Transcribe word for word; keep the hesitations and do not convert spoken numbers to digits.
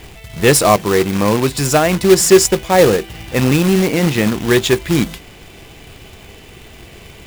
This operating mode was designed to assist the pilot in leaning the engine rich of peak.